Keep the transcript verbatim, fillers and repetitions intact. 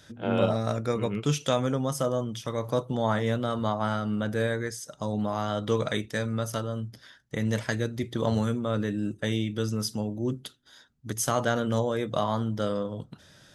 آه. ما مهم. جربتوش تعملوا مثلا شراكات معينة مع مدارس أو مع دور أيتام مثلا؟ لأن الحاجات دي بتبقى مهمة لأي بيزنس موجود، بتساعد يعني إن هو يبقى عنده